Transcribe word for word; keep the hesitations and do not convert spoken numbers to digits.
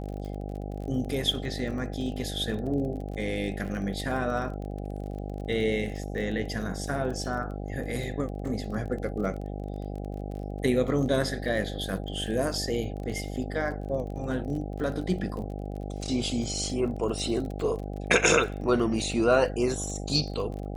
un queso que se llama aquí queso cebú, eh, carne mechada, este, le echan la salsa, es, es buenísimo, es espectacular. Te iba a preguntar acerca de eso, o sea, ¿tu ciudad se especifica con, con algún plato típico? Sí, sí, cien por ciento. Bueno, mi ciudad es Quito,